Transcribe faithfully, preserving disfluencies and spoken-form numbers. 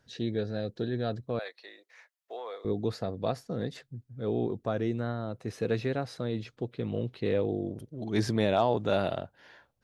Antigas, né? Eu tô ligado qual é que. Pô, eu, eu gostava bastante. Eu, eu parei na terceira geração aí de Pokémon, que é o, o Esmeralda.